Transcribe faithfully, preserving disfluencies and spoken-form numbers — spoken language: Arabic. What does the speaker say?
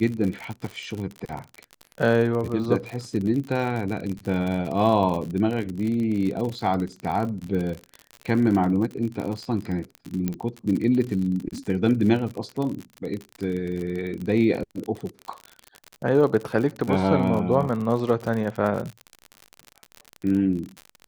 جدا في حتى في الشغل بتاعك. ايوه بتبدأ بالظبط. تحس ان انت لا انت اه دماغك دي اوسع لاستيعاب آه، كم معلومات انت اصلا كانت من كتر من قلة استخدام دماغك اصلا بقت آه، ضيق الافق. ايوه بتخليك ف تبص الموضوع من نظرة تانية فعلا. مم.